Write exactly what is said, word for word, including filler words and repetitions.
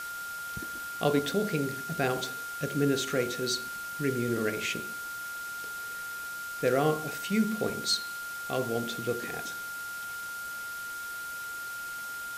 I'll be talking about administrators' remuneration. There are a few points I'll want to look at.